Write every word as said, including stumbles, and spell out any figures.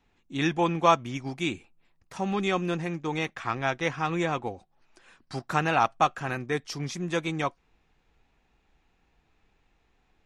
일본과 미국이 터무니없는 행동에 강하게 항의하고 북한을 압박하는 데 중심적인 역